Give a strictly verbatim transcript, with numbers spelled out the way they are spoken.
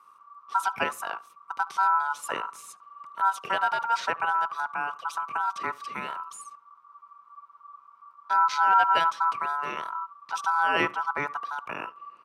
He's aggressive, with a keen new sense, and is credited with shepherding the paper through some pretty tough times. In June of nineteen twenty-nine, just a year after he bought the paper,